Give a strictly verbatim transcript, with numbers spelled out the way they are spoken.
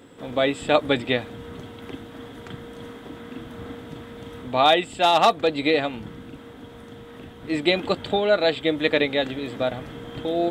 भाई साहब बच गया, भाई साहब बच गए हम। इस गेम को थोड़ा रश गेम प्ले करेंगे आज इस बार हम,